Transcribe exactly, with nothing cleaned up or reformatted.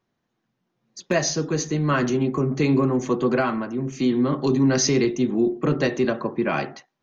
Spesso queste immagini contengono un fotogramma di un film o di una serie tivù protetti da copyright.